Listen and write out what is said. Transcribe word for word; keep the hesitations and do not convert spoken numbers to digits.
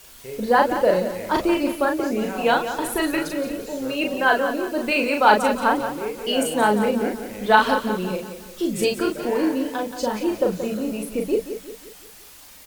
ਰੱਦ ਕਰਨ ਅਤੇ ਰਿਫੰਡ ਨੀਤੀਆਂ ਅਸਲ ਵਿੱਚ ਮੇਰੀ ਉਮੀਦ ਨਾਲੋਂ ਵੀ ਵਧੇਰੇ ਵਾਜਬ ਹਨ। ਇਸ ਨਾਲ ਮੈਨੂੰ ਰਾਹਤ ਮਿਲੀ ਹੈ ਕਿ ਜੇਕਰ ਕੋਈ ਵੀ ਅਣਚਾਹੀ ਤਬਦੀਲੀ ਦੀ ਸਥਿਤੀ